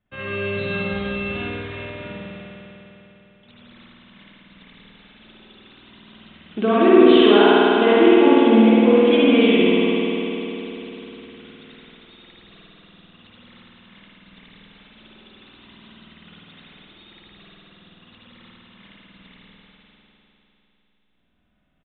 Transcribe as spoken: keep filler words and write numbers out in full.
Dans le nichoir, la vie continue au fil des jours.